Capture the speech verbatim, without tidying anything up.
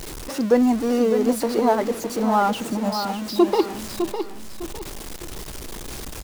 في الدنيا دي لسه فيها حاجات كتير ما شفناهاش يعني.